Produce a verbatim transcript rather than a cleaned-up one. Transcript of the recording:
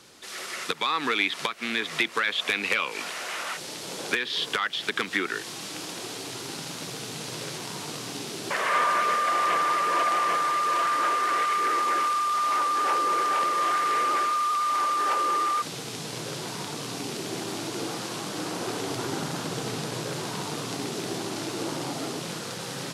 The bomb release button is depressed and held. This starts the computer.